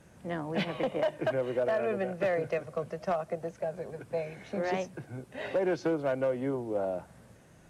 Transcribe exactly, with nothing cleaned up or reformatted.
No, we never did. never got that would have been that. very difficult to talk and discuss it with Babe. She right. Just... Later, Susan, I know you uh,